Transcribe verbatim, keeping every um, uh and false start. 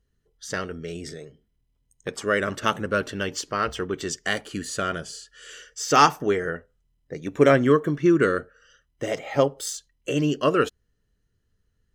sound amazing. That's right, I'm talking about tonight's sponsor, which is Acusonus. Software that you put on your computer that helps any other